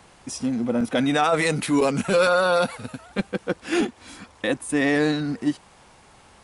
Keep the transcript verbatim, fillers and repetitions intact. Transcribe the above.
bisschen über deine Skandinavien-Touren erzählen. Ich